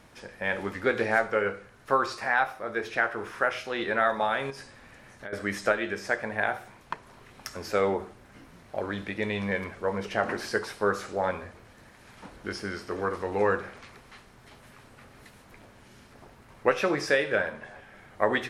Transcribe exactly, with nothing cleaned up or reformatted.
And it would be good to have the first half of this chapter freshly in our minds as we study the second half. And so I'll read beginning in Romans chapter six, verse one. This is the word of the Lord. What shall we say then? Are we to